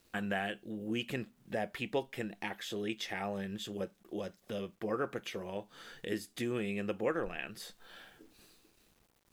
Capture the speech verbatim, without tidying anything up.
and that we can that people can actually challenge what what the Border Patrol is doing in the borderlands.